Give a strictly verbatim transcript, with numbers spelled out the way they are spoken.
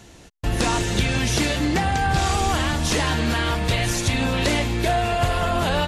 Thought you should know I've tried my best to let go